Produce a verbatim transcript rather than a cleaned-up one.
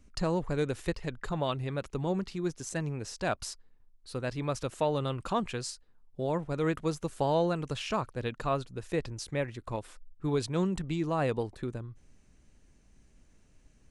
tell whether the fit had come on him at the moment he was descending the steps, so that he must have fallen unconscious, or whether it was the fall and the shock that had caused the fit in Smerdyakov, who was known to be liable to them.